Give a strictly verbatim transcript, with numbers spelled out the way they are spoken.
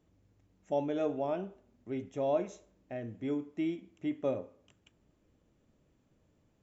Formula One Rejoice and Beauty People